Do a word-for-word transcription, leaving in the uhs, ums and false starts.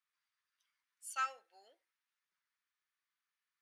صوب